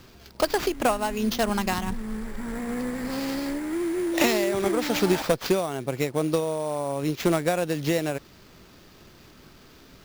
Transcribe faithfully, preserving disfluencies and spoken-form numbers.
Cosa si prova a vincere una gara? È una grossa soddisfazione, perché quando vinci una gara del genere